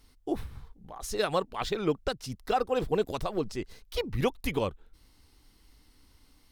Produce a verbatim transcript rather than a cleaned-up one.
উফ্! বাসে আমার পাশের লোকটা চিৎকার করে ফোনে কথা বলছে। কি বিরক্তিকর!